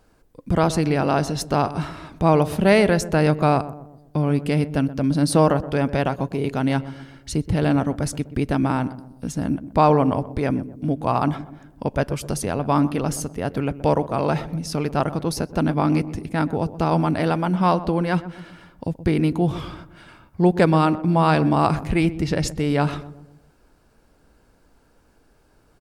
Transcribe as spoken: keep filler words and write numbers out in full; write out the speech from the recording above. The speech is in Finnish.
brasilialaisesta Paulo Freirestä, joka oli kehittänyt tämmöisen sorrattujen pedagogiikan, ja sitten Helena rupesikin pitämään sen Paulon oppien mukaan opetusta siellä vankilassa tietylle porukalle, missä oli tarkoitus, että ne vangit ikään kuin ottaa oman elämän haltuun ja oppii niin kuin lukemaan maailmaa kriittisesti ja